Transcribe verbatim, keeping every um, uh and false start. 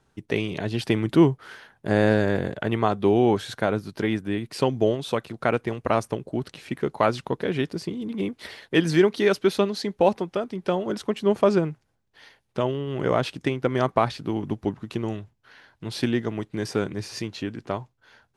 E tem, a gente tem muito é, animador, esses caras do três D que são bons, só que o cara tem um prazo tão curto que fica quase de qualquer jeito assim, e ninguém. Eles viram que as pessoas não se importam tanto, então eles continuam fazendo. Então eu acho que tem também uma parte do, do público que não, não se liga muito nessa, nesse sentido e tal.